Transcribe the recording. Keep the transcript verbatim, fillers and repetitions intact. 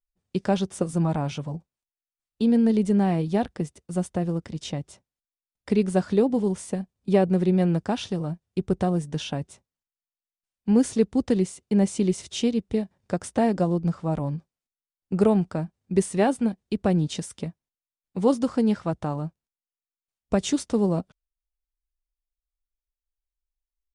и, кажется, замораживал. Именно ледяная яркость заставила кричать. Крик захлебывался, я одновременно кашляла и пыталась дышать. Мысли путались и носились в черепе, как стая голодных ворон. Громко, бессвязно и панически. Воздуха не хватало. Почувствовала,